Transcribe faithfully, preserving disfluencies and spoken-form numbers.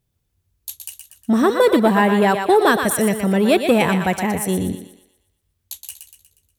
Muhammadu Buhari ya koma Katsina kamar yadda ya ambata zai yi.